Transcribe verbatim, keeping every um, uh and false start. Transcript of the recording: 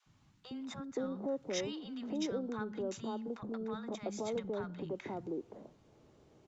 In total, In total three individual publicly apologized to the public.